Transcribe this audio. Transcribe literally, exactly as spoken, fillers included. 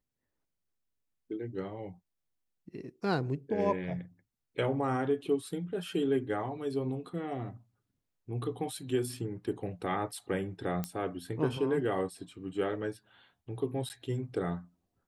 Que legal. E- Ah, é muito top, cara. É uma área que eu sempre achei legal, mas eu nunca, nunca consegui assim ter contatos para entrar, sabe? Eu sempre achei Aham. legal esse tipo de área, mas nunca consegui entrar.